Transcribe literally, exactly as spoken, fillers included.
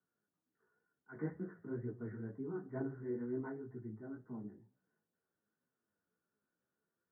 Aquesta expressió pejorativa ja no és gairebé mai utilitzada actualment.